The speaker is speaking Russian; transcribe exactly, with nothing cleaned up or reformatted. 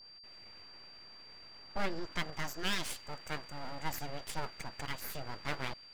Ой, ну тогда знаешь, что как бы грузовичок красиво, давай.